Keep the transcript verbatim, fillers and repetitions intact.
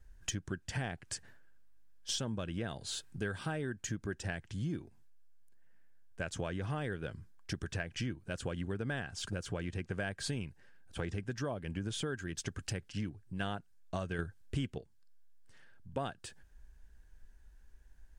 to protect somebody else. They're hired to protect you. That's why you hire them, to protect you. That's why you wear the mask. That's why you take the vaccine. That's why you take the drug and do the surgery. It's to protect you, not other people. But